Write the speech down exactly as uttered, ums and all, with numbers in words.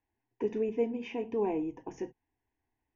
Dydw i ddim eisiau dweud os ydych